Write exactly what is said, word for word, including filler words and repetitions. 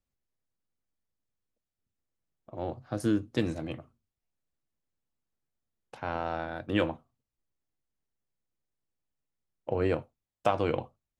哦，它是电子产品吗？它你有吗？我也有，大家都有。